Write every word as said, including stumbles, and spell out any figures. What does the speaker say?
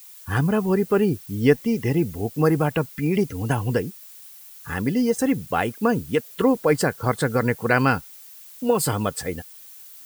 हाम्रा वरिपरि यति धेरै भोकमरीबाट पीडित हुँदाहुँदै हामीले यसरी बाइकमा यत्रो पैसा खर्च गर्ने कुरामा म सहमत छैन।